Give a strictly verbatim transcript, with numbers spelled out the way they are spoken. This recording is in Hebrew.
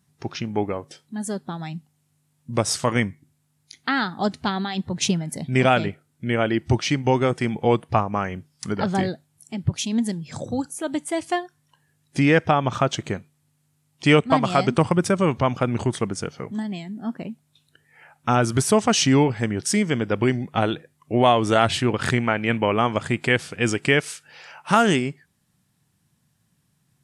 פוגשים בוגארט. מה זה עוד פעמיים? בספרים. אה, עוד פעמיים פוגשים את זה. נראה לי, נראה לי, פוגשים בוגארטים עוד פעמיים, לדעתי. אבל הם פוגשים את זה מחוץ לבית ספר? תהיה פעם אחת שכן. תהיה עוד פעם אחת בתוך הבית ספר ופעם אחת מחוץ לבית ספר. מעניין, אוקיי. אז בסוף השיעור הם יוצאים ומדברים על, וואו, זה היה השיעור הכי מעניין בעולם והכי כיף, איזה כיף. הארי